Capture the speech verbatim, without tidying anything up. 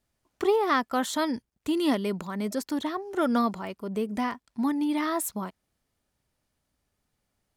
प्रिय आकर्षण तिनीहरूले भनेजस्तो राम्रो नभएको देख्दा म निराश भएँ।